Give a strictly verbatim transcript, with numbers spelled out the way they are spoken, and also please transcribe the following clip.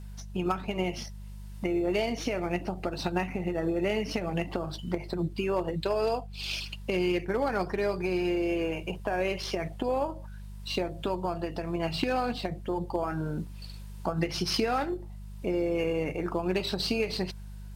imágenes de violencia, con estos personajes de la violencia, con estos destructivos de todo, eh, pero bueno, creo que esta vez se actuó, se actuó con determinación, se actuó con, con decisión. Eh, el Congreso sigue